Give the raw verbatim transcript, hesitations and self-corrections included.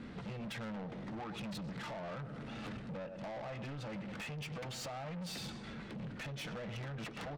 internal workings of the car, but all I do is I pinch both sides, pinch it right here, and just pull